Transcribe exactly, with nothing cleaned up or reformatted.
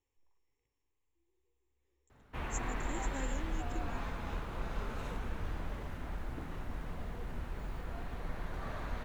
смотреть военное кино.